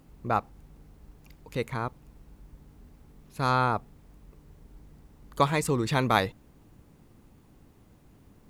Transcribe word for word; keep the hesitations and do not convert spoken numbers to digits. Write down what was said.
แบบโอเคครับทราบก็ให้โซลูชันไป